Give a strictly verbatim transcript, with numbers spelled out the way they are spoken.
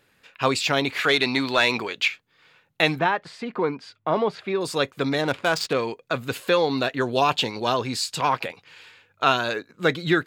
how he's trying to create a new language. And that sequence almost feels like the manifesto of the film that you're watching while he's talking. Uh, like you're